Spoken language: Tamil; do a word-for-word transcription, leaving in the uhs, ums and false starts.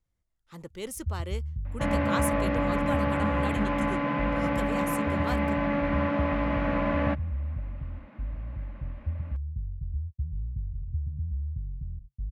அந்த பெருசு பாரு, குடிக்க காசு கேட்டு மதுபான கடை முன்னாடி நிக்குது. பார்க்கவே அசிங்கமா இருக்கு.